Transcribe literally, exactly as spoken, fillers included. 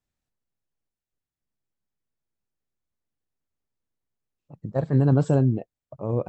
انت عارف ان انا مثلا اه